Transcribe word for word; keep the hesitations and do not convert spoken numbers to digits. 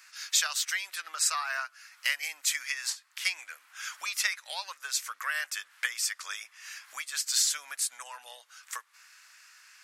shall stream to the Messiah and into his kingdom. We take all of this for granted, basically. We just assume it's normal for